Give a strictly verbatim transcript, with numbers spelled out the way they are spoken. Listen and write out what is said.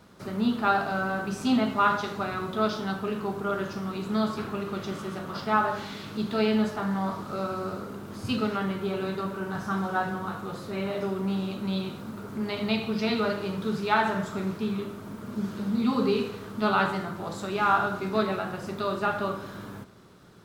visine plaće koja je utrošena, koliko u proračunu iznosi, koliko će se zapošljavati i to jednostavno sigurno ne djeluje dobro na samu radnu atmosferu, ni, ni ne, neku želju, entuzijazam s kojim ti ljudi dolaze na posao. Ja bi voljela da se to zato